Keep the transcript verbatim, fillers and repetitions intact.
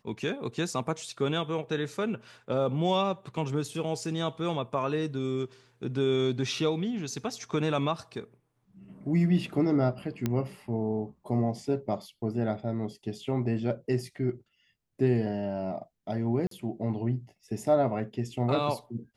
Ok, ok, sympa, tu t'y connais un peu en téléphone. Euh, moi, quand je me suis renseigné un peu, on m'a parlé de, de, de Xiaomi. Je sais pas si tu connais la marque. Oui, oui, je connais, mais après, tu vois, faut commencer par se poser la fameuse question. Déjà, est-ce que tu es iOS ou Android? C'est ça la vraie question, ouais, parce que... Alors,